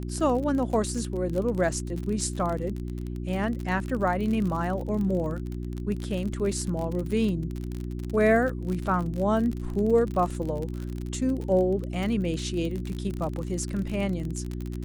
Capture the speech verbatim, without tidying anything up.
So when the horses were a little rested, we started, and after riding a mile or more, we came to a small ravine, where we found one poor buffalo, too old and emaciated to keep up with his companions.